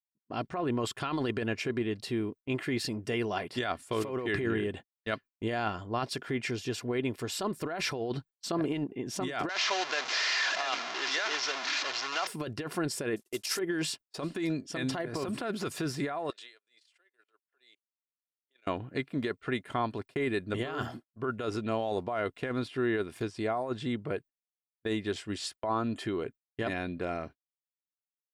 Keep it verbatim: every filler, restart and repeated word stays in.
uh, probably most commonly been attributed to increasing daylight. Yeah, photo, photo period. period. Yep. Yeah, lots of creatures just waiting for some threshold, some in, in some yeah. threshold that um, is, yeah. is, a, is enough of a difference that it, it triggers something. Some and type of sometimes the physiology of these triggers are pretty. You know, it can get pretty complicated. The yeah. bird, bird doesn't know all the biochemistry or the physiology, but they just respond to it. Yep. And uh,